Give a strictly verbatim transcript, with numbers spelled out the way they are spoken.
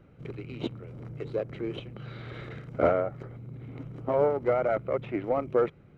to the East Room. Is that true, sir? Uh, oh, God, I thought she's one person.